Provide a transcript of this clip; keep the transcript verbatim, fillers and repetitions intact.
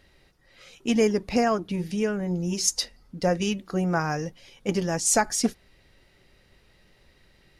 Il est le père du violoniste David Grimal et de la saxophoniste